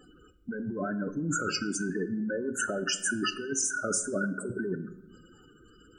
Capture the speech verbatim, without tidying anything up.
Wenn du eine unverschlüsselte E-Mail falsch zustellst, hast du ein Problem.